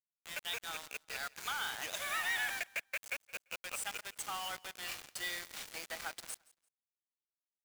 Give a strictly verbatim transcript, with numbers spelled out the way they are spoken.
And I go, never mind. But some of the taller women do need to have to